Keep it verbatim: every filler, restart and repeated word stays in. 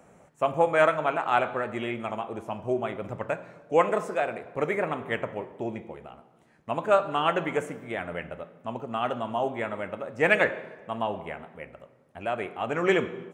സംഭവം വേറെങ്ങുമല്ല, ആലപ്പുഴ ജില്ലയിൽ നടന്ന ഒരു സംഭവവുമായി ബന്ധപ്പെട്ട് കോൺഗ്രസ്സുകാരുടെ പ്രതികരണം കേട്ടപ്പോൾ തോന്നിപ്പോയതാണ്. നമുക്ക് നാട് വികസിക്കുകയാണ് വേണ്ടത്, നമുക്ക് നാട് നന്നാവുകയാണ് വേണ്ടത്, ജനങ്ങൾ നന്നാവുകയാണ് വേണ്ടത്. അല്ലാതെ അതിനുള്ളിലും